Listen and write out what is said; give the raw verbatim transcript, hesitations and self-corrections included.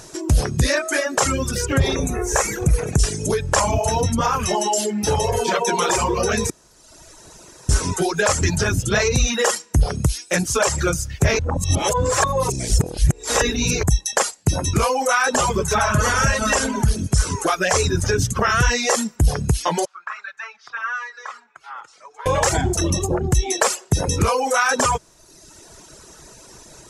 Dipping through the streets with all my homeboys. Jumped in my Lolo and pulled up and just laid it. And suckers, hey, low riding all the time, riding, while the haters just crying. I'm on shining. Low riding all